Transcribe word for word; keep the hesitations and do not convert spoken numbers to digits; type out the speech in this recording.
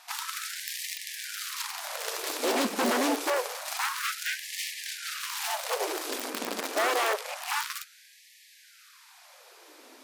En este momento, ahora